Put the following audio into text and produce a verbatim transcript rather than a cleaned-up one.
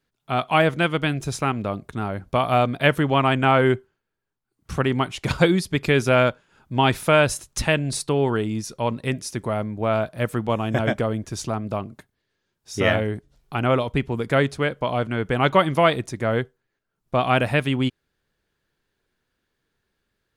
Uh, I have never been to Slam Dunk, no. But um, everyone I know pretty much goes because uh, my first ten stories on Instagram were everyone I know going to Slam Dunk. So yeah. I know a lot of people that go to it, but I've never been. I got invited to go, but I had a heavy week.